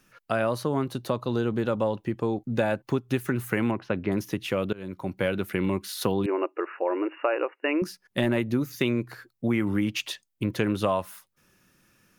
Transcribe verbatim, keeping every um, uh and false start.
I also want to talk a little bit about people that put different frameworks against each other and compare the frameworks solely on a performance side of things. And I do think we reached, in terms of